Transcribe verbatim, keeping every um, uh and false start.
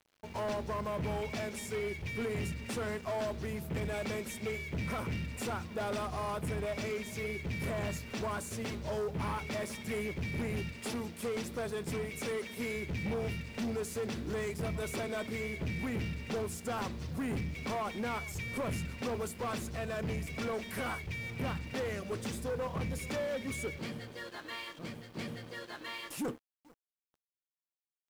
All Bombable M C, please turn all beef in a mince meat. Ha, top dollar R to the A Z, cash Y C O I S D. We true kings, peasantry, take heed. Move unison, legs up the centipede. We won't stop, we hard knocks. Plus, blowing spots, enemies blow cock. Goddamn, what you still don't understand? You should listen to the man, listen to the man.